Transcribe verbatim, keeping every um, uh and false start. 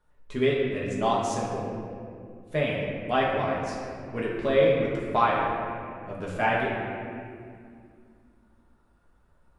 to it that is not simple. Fain, likewise, would it play with the fire of the faggot.